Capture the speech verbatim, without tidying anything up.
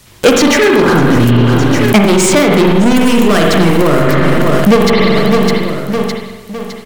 It's a travel company, and they said they really liked my work.